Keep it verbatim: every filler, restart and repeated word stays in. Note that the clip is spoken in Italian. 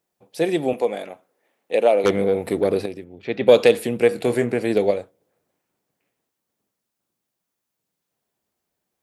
Serie TV un po' meno. È raro che mi che guardo serie TV. Cioè tipo a te il film pref il tuo film preferito qual è?